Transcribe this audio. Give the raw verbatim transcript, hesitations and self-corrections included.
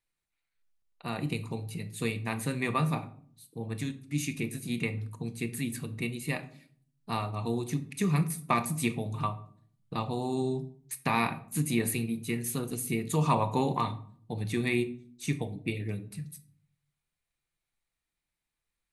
啊、一点空间，所以男生没有办法，我们就必须给自己一点空间，自己沉淀一下啊、然后就就好像把自己哄好，然后打自己的心理建设这些做好了过后啊，我们就会去哄别人这样子。